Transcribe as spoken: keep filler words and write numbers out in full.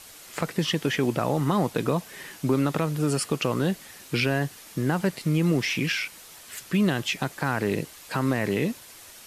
faktycznie to się udało. Mało tego, byłem naprawdę zaskoczony, że nawet nie musisz wpinać akary kamery